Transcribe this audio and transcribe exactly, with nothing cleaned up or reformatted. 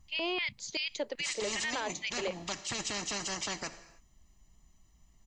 के स्टेज छत पे चले गए नाचने के लिए। बच्चे चे चे चे चे कर